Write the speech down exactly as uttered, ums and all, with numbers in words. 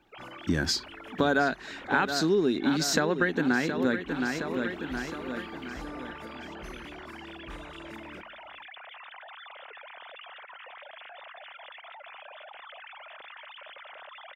Yes. But uh, but, absolutely, uh, you celebrate the night, celebrate like the night, celebrate the night, like the night.